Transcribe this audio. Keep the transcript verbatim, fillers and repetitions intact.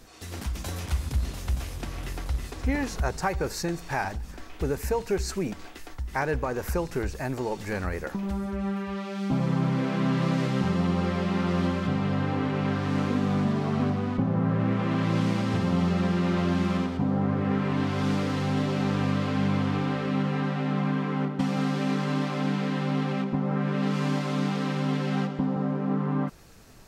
Here's a type of synth pad with a filter sweep added by the filters envelope generator.